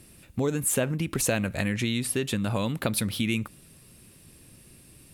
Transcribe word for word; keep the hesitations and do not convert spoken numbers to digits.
More than seventy percent of energy usage in the home comes from heating.